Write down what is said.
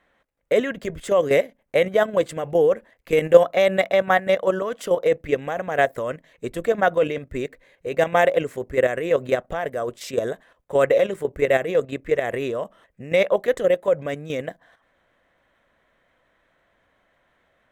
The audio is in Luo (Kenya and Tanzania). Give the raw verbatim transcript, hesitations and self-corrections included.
Eliud Kipchoge en jang'wech mabor kendo en ema ne olocho e piem mar marathon e tuke mag Olimpik higa mar elufu piero ariyo gi apar gauchiel kod elufu piero ariyo gi piero ariyo. Ne oketo rekod manyien